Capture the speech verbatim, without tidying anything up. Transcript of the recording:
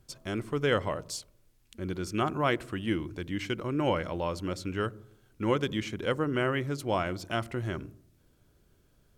and for their hearts. And it is not right for you that you should annoy Allah's Messenger, nor that you should ever marry his wives after him.